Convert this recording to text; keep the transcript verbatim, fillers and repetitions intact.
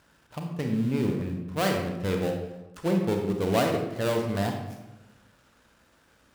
Something new and bright on the table twinkled with the light of Carol's match.